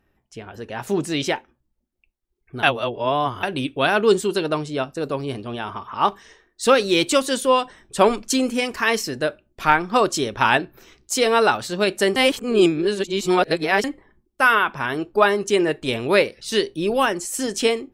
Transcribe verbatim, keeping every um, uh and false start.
建好是给它复制一下。那我我要理我要论述这个东西哦，这个东西很重要哈。好，所以也就是说，从今天开始的盘后解盘，建安老师会针对你们的大盘关键的点位是一万四千